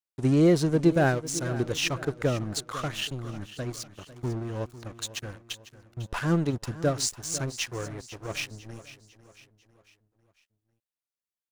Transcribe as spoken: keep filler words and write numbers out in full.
To the ears of the devout sounded the shock of guns crashing in the face of the fully Orthodox Church, and pounding to dust the sanctuary of the Russian nation.